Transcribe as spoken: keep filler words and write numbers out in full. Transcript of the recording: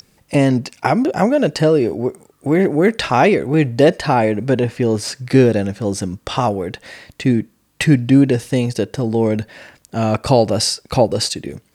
And I'm I'm gonna tell you, we're, we're we're tired. We're dead tired, but it feels good and it feels empowered to to do the things that the Lord uh, called us called us to do.